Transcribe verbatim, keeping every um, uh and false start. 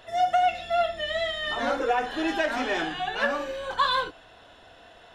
আমরা তো রাজপুরি চাইছিলাম।